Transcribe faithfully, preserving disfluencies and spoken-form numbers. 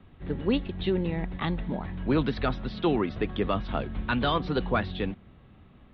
The Week, Junior, and more. We'll discuss the stories that give us hope and answer the question,